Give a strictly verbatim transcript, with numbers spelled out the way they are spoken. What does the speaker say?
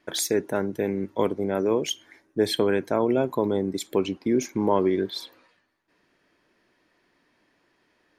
emplear-se tant en ordinadors de sobretaula com en dispositius mòbils.